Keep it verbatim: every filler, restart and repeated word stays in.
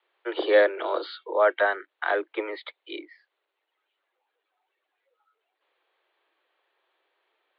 Here knows what an alchemist is.